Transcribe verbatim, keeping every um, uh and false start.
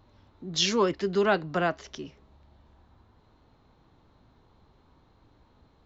джой ты дурак братский